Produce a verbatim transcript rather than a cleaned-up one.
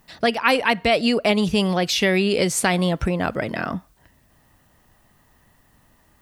Like, I, I bet you anything like Sherry is signing a prenup right now.